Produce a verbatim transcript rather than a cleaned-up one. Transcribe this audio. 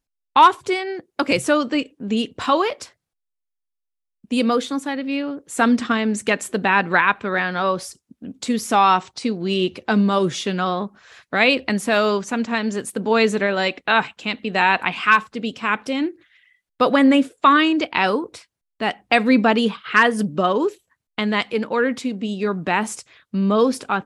often, okay, so the, the poet, the emotional side of you sometimes gets the bad rap around, oh, too soft, too weak, emotional, right? And so sometimes it's the boys that are like, oh, I can't be that. I have to be captain. But when they find out that everybody has both, and that in order to be your best, most